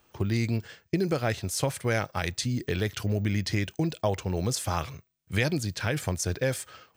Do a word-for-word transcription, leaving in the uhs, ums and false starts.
Kollegen in den Bereichen Software, I T, Elektromobilität und autonomes Fahren. Werden Sie Teil von Z F